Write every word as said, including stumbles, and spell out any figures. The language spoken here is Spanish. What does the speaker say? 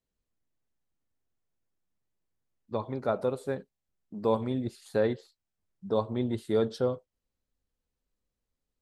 dos mil catorce, dos mil dieciséis, dos mil dieciocho,